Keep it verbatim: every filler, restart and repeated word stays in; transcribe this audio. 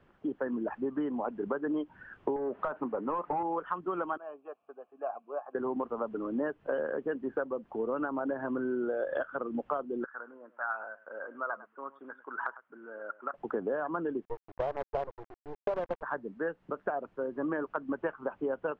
كيف فهيم الحبيبي المعد البدني وقاسم بنور، والحمد لله معناها جات في لاعب واحد اللي هو مرتضى بن وناس كانت بسبب كورونا معناها من اخر المقابله الاخرانيه نتاع الملعب التونسي الناس كل حسب بالقلق وكذا عملنا اللي انا تعرف تحدي الباس بس تعرف جميع قد ما تاخذ احتياطات